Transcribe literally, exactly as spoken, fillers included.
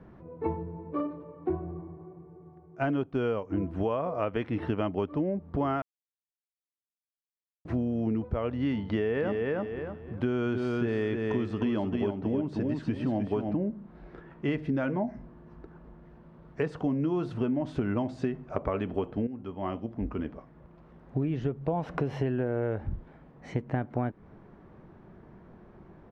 Un auteur, une voix avec l'écrivain breton. Point. Vous nous parliez hier, hier de, de ces causeries en breton, breton, ces discussions en breton. Et finalement, est-ce qu'on ose vraiment se lancer à parler breton devant un groupe qu'on ne connaît pas? Oui, je pense que c'est le, c'est un point